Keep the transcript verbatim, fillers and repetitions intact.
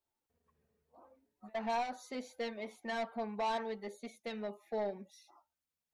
The house system is now combined with the system of forms.